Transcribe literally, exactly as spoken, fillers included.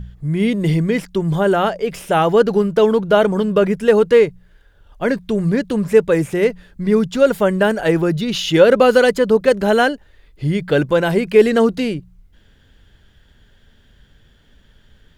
मी नेहमीच तुम्हाला एक सावध गुंतवणूकदार म्हणून बघितले होते आणि तुम्ही तुमचे पैसे म्युच्युअल फंडांऐवजी शेअर बाजाराच्या धोक्यात घालाल ही कल्पनाही केली नव्हती.